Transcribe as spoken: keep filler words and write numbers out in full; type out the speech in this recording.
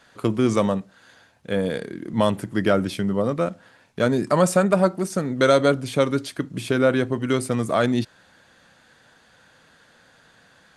bakıldığı zaman e, mantıklı geldi şimdi bana da. Yani ama sen de haklısın. Beraber dışarıda çıkıp bir şeyler yapabiliyorsanız aynı iş